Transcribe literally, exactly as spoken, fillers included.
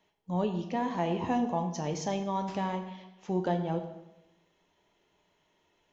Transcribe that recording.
我而家喺香港仔西安街，附近有